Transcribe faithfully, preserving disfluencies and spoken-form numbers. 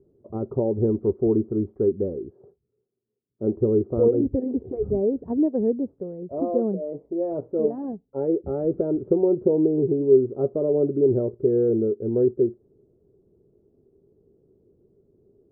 I called him for forty-three straight days until he finally... forty-three straight days? I've never heard this story. Keep oh, going. Okay. Yeah, so yeah. I, I found... Someone told me he was... I thought I wanted to be in healthcare, and the and Murray State